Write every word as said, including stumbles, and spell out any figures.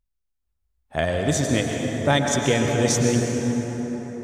Hey, this is Nick. Thanks again for listening.